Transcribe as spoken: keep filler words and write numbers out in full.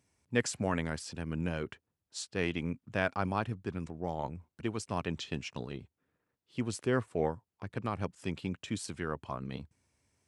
Next morning, I sent him a note stating that I might have been in the wrong, but it was not intentionally. He was therefore, I could not help thinking, too severe upon me.